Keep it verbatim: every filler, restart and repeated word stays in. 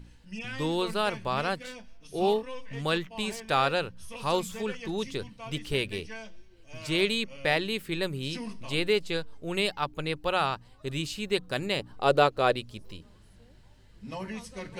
दो ज्हार बारां च, ओह् मल्टी-स्टारर हाउसफुल टू च दिक्खे गे, जेह्‌ड़ी पैह्‌ली फिल्म ही जेह्‌दे च उ'नें अपने भ्राऽ रिशी दे कन्नै अदाकारी कीती।